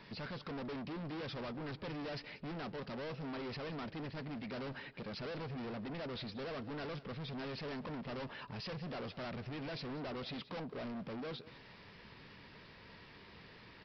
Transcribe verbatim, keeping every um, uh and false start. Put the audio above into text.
Mensajes como veintiún días o vacunas perdidas, y una portavoz, María Isabel Martínez, ha criticado que tras haber recibido la primera dosis de la vacuna, los profesionales hayan comenzado a ser citados para recibir la segunda dosis con cuarenta y dos